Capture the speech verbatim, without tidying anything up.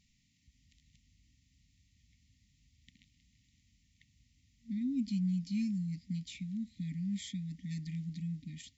Люди не делают ничего хорошего для друг друга.